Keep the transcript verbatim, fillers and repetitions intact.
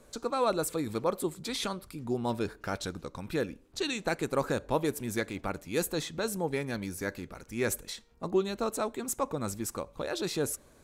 szykowała dla swoich wyborców dziesiątki gumowych kaczek do kąpieli. Czyli takie trochę powiedz mi z jakiej partii jesteś, bez mówienia mi z jakiej partii jesteś. Ogólnie to całkiem spoko nazwisko. Kojarzy się z